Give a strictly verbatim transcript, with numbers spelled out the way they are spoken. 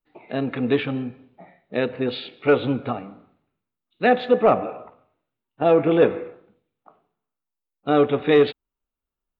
and condition at this present time. That's the problem. How to live. How to face